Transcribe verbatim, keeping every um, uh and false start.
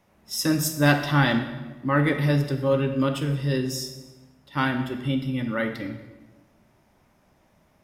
Since that time, Margit has devoted much of his time to painting and writing.